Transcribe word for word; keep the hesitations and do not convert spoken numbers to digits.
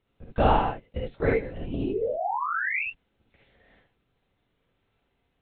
God is greater than he.